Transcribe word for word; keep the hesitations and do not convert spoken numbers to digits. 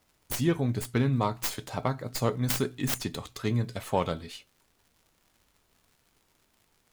Die Liberalisierung des Binnenmarkts für Tabakerzeugnisse ist jedoch dringend erforderlich.